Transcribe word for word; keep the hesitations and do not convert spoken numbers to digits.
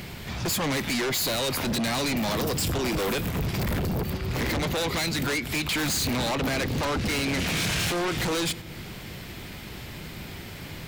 This one might be your style. It's the Denali model. It's fully loaded. They come with all kinds of great features, you know, automatic parking, forward collision